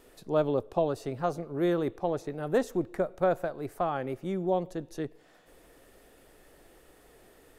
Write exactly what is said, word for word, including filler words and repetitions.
level of polishing, hasn't really polished it. Now this would cut perfectly fine if you wanted to